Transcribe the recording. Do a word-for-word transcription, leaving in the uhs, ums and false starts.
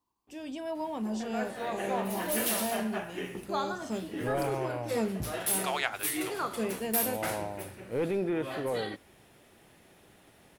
就因为温网它是呃脑筋急转弯里面一个很很高雅的运动，对对，它的。어딘 그랬을까요?